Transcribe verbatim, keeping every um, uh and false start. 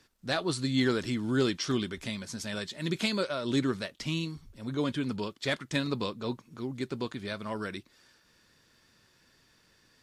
that was the year that he really, truly became a Cincinnati legend. And he became a, a leader of that team, and we go into it in the book, chapter ten of the book. Go, go get the book if you haven't already.